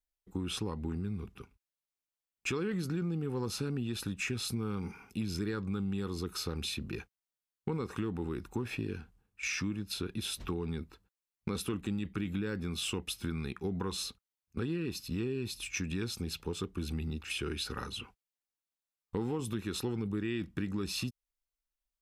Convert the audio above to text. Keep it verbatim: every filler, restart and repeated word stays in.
такую слабую минуту. Человек с длинными волосами, если честно, изрядно мерзок сам себе. Он отхлебывает кофе, щурится и стонет. Настолько непригляден собственный образ. Но есть, есть чудесный способ изменить все и сразу. В воздухе словно бы реет пригласить